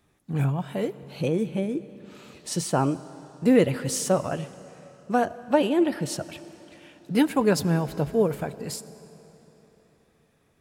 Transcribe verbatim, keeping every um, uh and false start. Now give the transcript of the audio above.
Ja, hej. Hej, hej. Susanne, du är regissör. Va, vad är en regissör? Det är en fråga som jag ofta får faktiskt.